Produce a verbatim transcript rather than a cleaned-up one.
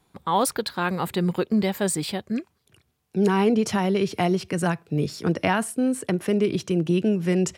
ausgetragen auf dem Rücken der Versicherten? Nein, die teile ich ehrlich gesagt nicht. Und erstens empfinde ich den Gegenwind